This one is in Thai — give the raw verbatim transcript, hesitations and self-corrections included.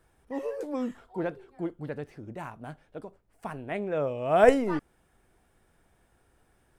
มึงกูจะกูกูจะจะถือดาบนะแล้วก็ฟันแม่งเลย